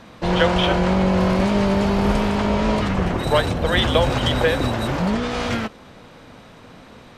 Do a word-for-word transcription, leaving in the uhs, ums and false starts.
junction. Right three long, keep in.